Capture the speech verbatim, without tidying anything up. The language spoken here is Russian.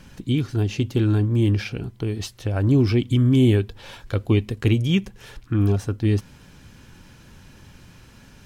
их значительно меньше. То есть они уже имеют какой-то кредит, соответственно,